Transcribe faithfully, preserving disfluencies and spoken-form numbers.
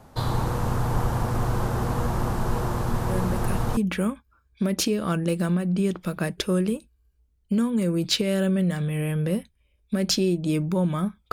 Roman Cathedral ma tye ot lega madit pa katoli nongo i wi cere me namba Mirembe ma tye idye boma